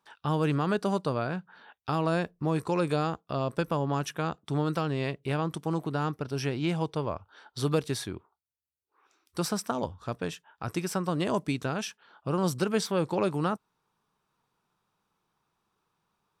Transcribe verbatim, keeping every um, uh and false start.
A hovorím, máme to hotové, ale môj kolega uh, Pepa Omáčka tu momentálne je, ja vám tú ponuku dám, pretože je hotová. Zoberte si ju. To sa stalo, chápeš? A ty, keď sa to neopýtaš, rovno zdrbeš svojho kolegu na